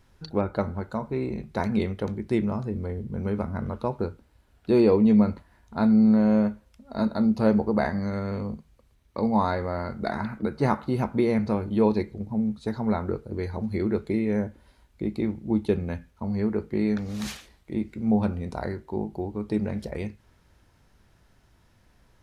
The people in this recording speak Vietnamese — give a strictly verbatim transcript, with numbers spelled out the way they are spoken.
và cần phải có cái trải nghiệm trong cái team đó thì mình mình mới vận hành nó tốt được. Ví dụ như mình anh anh anh thuê một cái bạn ở ngoài mà đã, đã chỉ học chỉ học pê em thôi, vô thì cũng không sẽ không làm được, tại vì không hiểu được cái cái cái quy trình này, không hiểu được cái cái, cái mô hình hiện tại của của, của team đang chạy ấy.